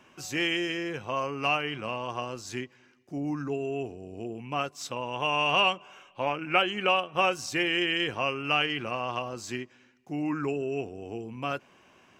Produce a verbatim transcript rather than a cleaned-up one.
זה הלילה הזה כולו מצה, הלילה הזה, הלילה הזה כולו מצה.